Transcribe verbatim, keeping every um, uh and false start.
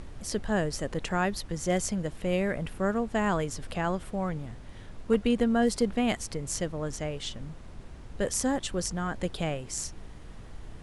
Suppose that the tribes possessing the fair and fertile valleys of California would be the most advanced in civilization, but such was not the case.